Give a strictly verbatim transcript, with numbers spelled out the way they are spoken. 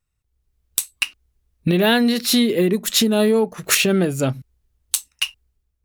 Nirangi ki erikukirayo kukushemeza?